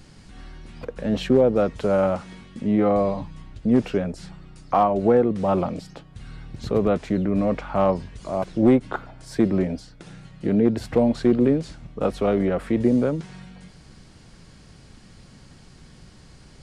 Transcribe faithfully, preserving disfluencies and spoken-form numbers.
Ensure that uh, your nutrients are well balanced so that you do not have uh, weak seedlings. You need strong seedlings, that's why we are feeding them.